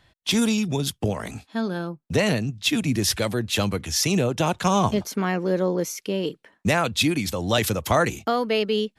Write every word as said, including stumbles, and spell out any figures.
Judy was boring. Hello. Then Judy discovered Chumba Casino dot com. It's my little escape. Now Judy's the life of the party. Oh, baby,